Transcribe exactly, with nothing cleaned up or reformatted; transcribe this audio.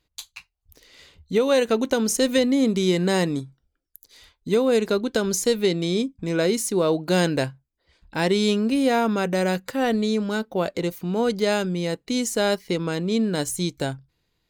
Yoweri Kaguta Museveni ndiye nani? Yoweri Kaguta Museveni ni rais wa Uganda. Aliingia madarakani mwaka wa elfu moja mia tisa themanini na sita.